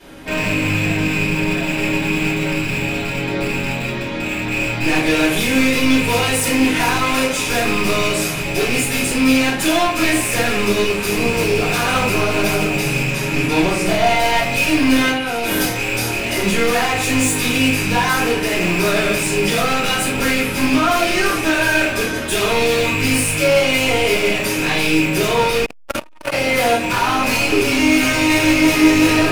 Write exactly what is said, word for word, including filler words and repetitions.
Now girl, I hear it in your voice and how it trembles. When you speak to me, I don't resemble who I was. You've almost had enough, and your actions speak louder than words. And you're about to break from all you've heard, but don't be scared. I ain't going nowhere. I'll be here.